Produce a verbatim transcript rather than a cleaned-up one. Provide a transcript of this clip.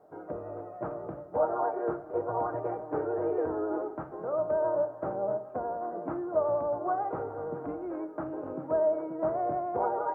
What do I do if I want to get through to you? No matter how I try, you always keep me waiting.